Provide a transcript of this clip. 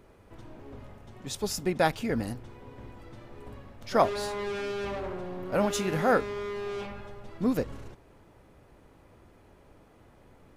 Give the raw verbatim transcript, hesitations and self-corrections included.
You're supposed to be back here, man. Charles. I don't want you to get hurt. Move it.